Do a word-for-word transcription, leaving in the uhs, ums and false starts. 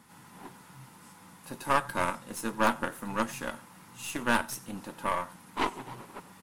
Tatarka is a rapper from Russia. She raps in Tatar.